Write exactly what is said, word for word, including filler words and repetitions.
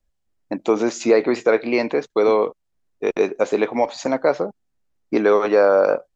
Entonces, si hay que visitar a clientes, puedo eh, hacerle home office en la casa y luego ya